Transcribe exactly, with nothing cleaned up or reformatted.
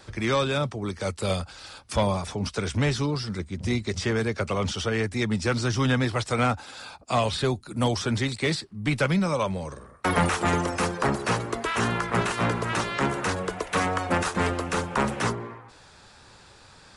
Criolla, publicat uh, fa, fa uns tres mesos, Riquití, Que Chévere, Catalan Society. A mitjans de juny, a més, va estrenar el seu nou senzill, que és Vitamina de l'amor.